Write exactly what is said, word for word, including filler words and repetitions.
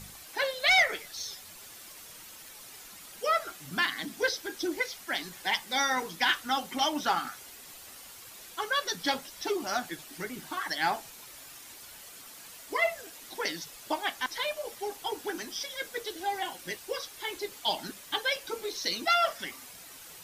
Hilarious! One man whispered to his friend, "That girl's got no clothes on." Another joked to her, "It's pretty hot out." When quizzed by a table full of women, she admitted her outfit was painted on and they could be seen laughing.